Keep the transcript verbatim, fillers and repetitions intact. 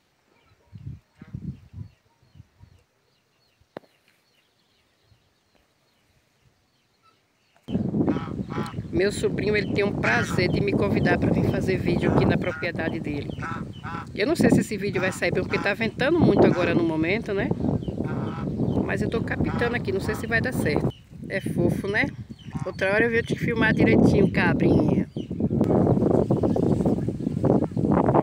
Meu sobrinho, ele tem um prazer de me convidar para vir fazer vídeo aqui na propriedade dele. Eu não sei se esse vídeo vai sair bem, porque tá ventando muito agora no momento, né? Mas eu tô captando aqui, não sei se vai dar certo. É fofo, né? Outra hora eu vou te filmar direitinho, cabrinha.